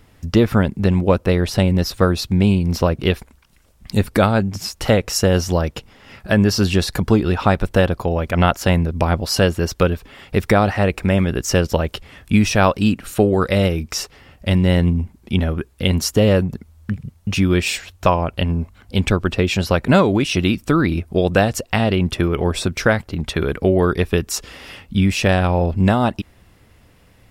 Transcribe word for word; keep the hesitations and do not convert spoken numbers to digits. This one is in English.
different than what they are saying this verse means. Like if if God's text says like, and this is just completely hypothetical, like I'm not saying the Bible says this, but if, if God had a commandment that says like, you shall eat four eggs, and then, you know, instead Jewish thought and interpretation is like, no, we should eat three. Well, that's adding to it or subtracting to it. Or if it's, you shall not eat